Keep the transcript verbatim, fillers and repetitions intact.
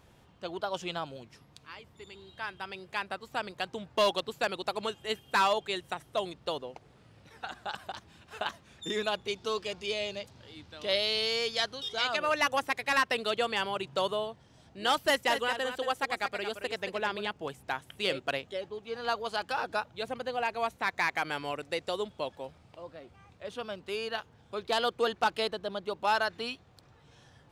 ¿Te gusta cocinar mucho? Ay, sí, me encanta, me encanta. Tú sabes, me encanta un poco. Tú sabes, me gusta como el sabor, el sazón y todo. Y una actitud que tiene, que ella, tú sabes. Es que veo la guasacaca la tengo yo, mi amor, y todo. No sé si alguna tiene su guasacaca, pero yo sé que tengo la mía puesta, siempre. Que tú tienes la guasacaca. Yo siempre tengo la guasacaca, mi amor, de todo un poco. Ok, eso es mentira, porque a lo tú el paquete te metió para ti.